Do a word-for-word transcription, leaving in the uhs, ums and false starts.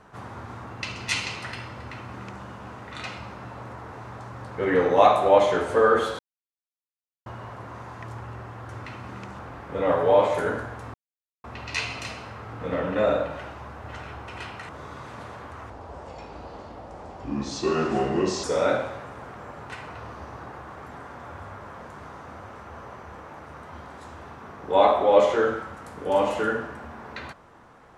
Go to your lock washer first, then our washer, then our nut. Do the same on this side. Lock washer, washer,